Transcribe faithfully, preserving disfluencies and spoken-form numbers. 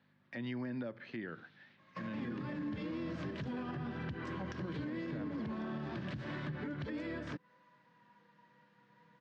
and you end up here. In a new how personally satisfying.